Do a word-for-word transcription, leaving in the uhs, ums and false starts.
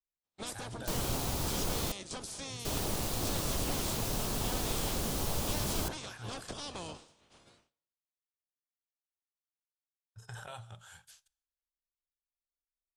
Knocked out from top. Jump C. No combo.